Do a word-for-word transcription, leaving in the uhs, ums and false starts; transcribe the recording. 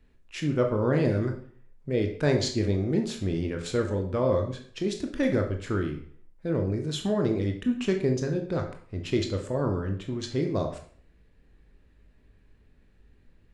chewed up a ram, made Thanksgiving mincemeat of several dogs, chased a pig up a tree, and only this morning ate two chickens and a duck, and chased a farmer into his hayloft.